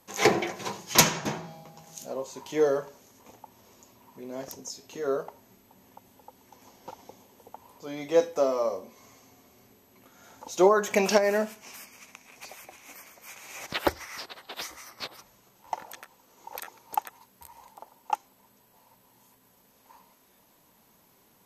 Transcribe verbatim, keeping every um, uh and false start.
That'll secure, be nice and secure. So you get the storage container,